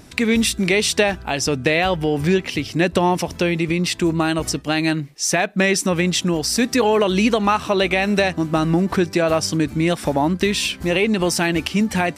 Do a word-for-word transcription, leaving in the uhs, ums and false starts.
gewünschten Gäste, also der, wo wirklich nicht einfach da in die Windstube einer zu bringen. Sepp Meisner wünscht nur Südtiroler Liedermacher-Legende und man munkelt ja, dass er mit mir verwandt ist. Wir reden über seine Kindheit